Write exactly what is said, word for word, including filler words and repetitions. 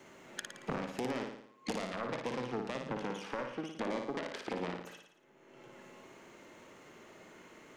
La seva gran obra és resultat dels esforços de l'època extraiats.